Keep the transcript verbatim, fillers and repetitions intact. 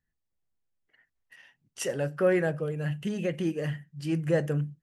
चलो कोई ना कोई ना, ठीक है ठीक है, जीत गए तुम।